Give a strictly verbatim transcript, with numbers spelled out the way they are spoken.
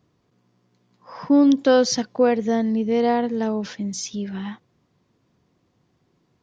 Juntos acuerdan liderar la ofensiva.